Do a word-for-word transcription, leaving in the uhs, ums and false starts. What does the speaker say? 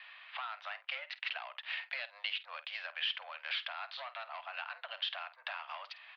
Fahn sein Geld klaut, werden nicht nur dieser bestohlene Staat, sondern auch alle anderen Staaten daraus